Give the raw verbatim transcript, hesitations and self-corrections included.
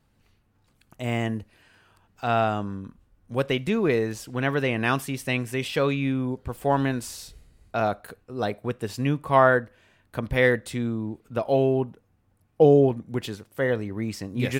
And um, what they do is whenever they announce these things, they show you performance uh, like with this new card compared to the old, old, which is fairly recent. You yes.